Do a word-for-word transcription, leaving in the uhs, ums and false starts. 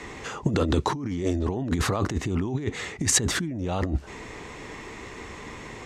und an der Kurie in Rom gefragte Theologe ist seit vielen Jahren